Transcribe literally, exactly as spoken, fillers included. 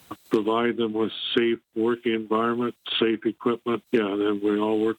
provide them with safe working environment, safe equipment, yeah, then we all work